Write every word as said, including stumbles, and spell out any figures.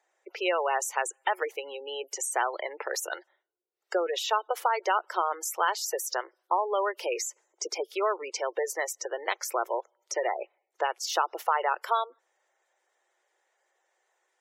P O S has everything you need to sell in person. Go to shopify.com slash system, all lowercase, to take your retail business to the next level today. That's shopify dot com